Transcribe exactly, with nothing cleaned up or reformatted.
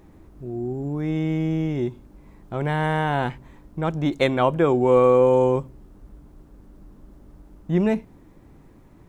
อุ้ยเอาหน้า not the end of the world ยิ้มเลย